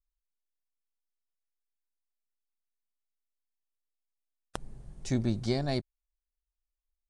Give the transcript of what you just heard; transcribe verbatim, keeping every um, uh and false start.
To begin a